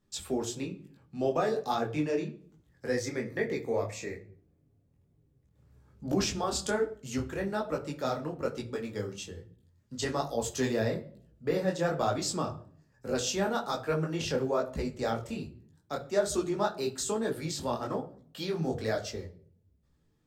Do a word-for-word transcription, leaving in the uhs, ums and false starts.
ફોર્સની mobile artillery રેજિમેન્ટને ટેકો આપશે. બુશમાસ્ટર યુક્રેનના પ્રતિકારનું પ્રતીક બની ગયું છે, જેમાં ઓસ્ટ્રેલિયાએ બે હજાર બાવીસમાં રશિયાના આક્રમણની શરૂઆત થઈ ત્યારથી અત્યાર સુધીમાં એકસો ને વીસ વાહનો કીવ મોકલ્યા છે.